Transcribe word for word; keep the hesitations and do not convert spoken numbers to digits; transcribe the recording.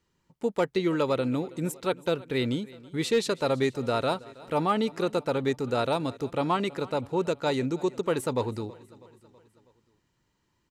ಕಪ್ಪು ಪಟ್ಟಿಯುಳ್ಳವರನ್ನು instructor trainee, ವಿಶೇಷ ತರಬೇತುದಾರ, ಪ್ರಮಾಣೀಕೃತ ತರಬೇತುದಾರ ಮತ್ತು ಪ್ರಮಾಣೀಕೃತ ಬೋಧಕ ಎಂದು ಗೊತ್ತುಪಡಿಸಬಹುದು.